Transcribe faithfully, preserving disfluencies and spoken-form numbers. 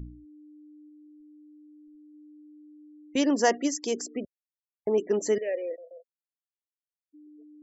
Фильм «Записки экспедиционной канцелярии».